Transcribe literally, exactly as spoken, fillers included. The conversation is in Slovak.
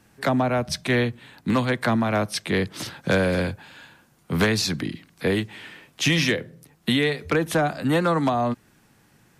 kamarátske, mnohé kamarátske e, väzby. Hej. Čiže je predsa nenormálne,